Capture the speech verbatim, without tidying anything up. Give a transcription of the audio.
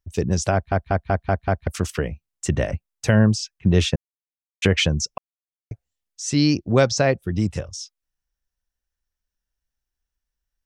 fitness dot com for free today. Terms, conditions, restrictions. See website for details.